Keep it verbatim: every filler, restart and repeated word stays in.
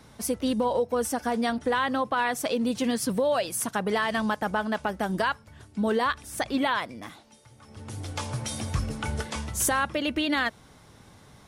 Positibo ukol sa kanyang plano para sa Indigenous Voice sa kabila ng matabang na pagtanggap mula sa ilan. Sa Pilipinas,